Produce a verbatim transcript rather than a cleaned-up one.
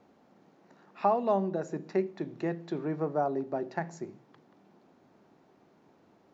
How long does it take to get to River Valley by taxi?